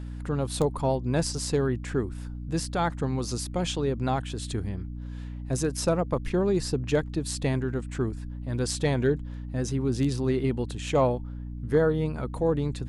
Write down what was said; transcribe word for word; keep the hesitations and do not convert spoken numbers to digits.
doctrine of so-called necessary truth. This doctrine was especially obnoxious to him, as it set up a purely subjective standard of truth, and a standard, as he was easily able to show, varying according to